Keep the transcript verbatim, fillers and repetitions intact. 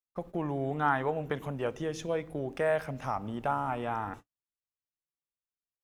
ก็กูรู้ไงว่ามึงเป็นคนเดียวที่จะช่วยกูแก้คำถามนี้ได้อ่ะ